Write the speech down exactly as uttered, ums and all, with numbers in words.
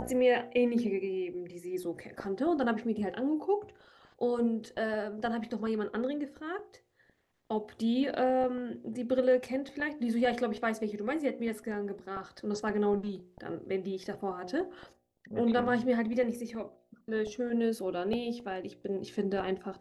hat sie mir ähnliche gegeben, die sie so kannte. Und dann habe ich mir die halt angeguckt. Und äh, dann habe ich noch mal jemand anderen gefragt, ob die ähm, die Brille kennt vielleicht. Die so, ja, ich glaube, ich weiß, welche du meinst. Sie hat mir jetzt dann gebracht. Und das war genau die, dann, wenn die ich davor hatte. Und dann Okay. war ich mir halt wieder nicht sicher, ob es schön ist oder nicht, weil ich bin, ich finde einfach,